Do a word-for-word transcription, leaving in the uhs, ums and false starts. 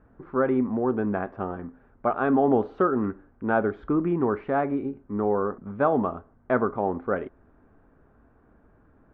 Freddy more than that time, but I'm almost certain neither Scooby nor Shaggy nor Velma ever call him Freddy.